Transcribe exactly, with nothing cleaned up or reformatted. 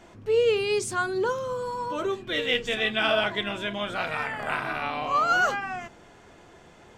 Písanlo. Por un pedete de nada que nos hemos agarrado.